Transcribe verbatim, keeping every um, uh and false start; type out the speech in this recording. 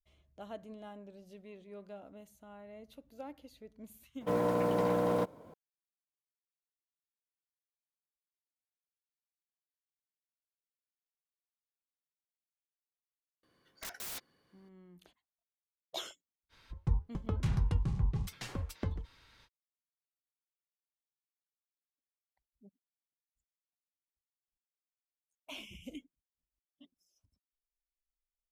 Daha dinlendirici bir yoga vesaire. Çok güzel keşfetmişsin. Hmm. Hı hı.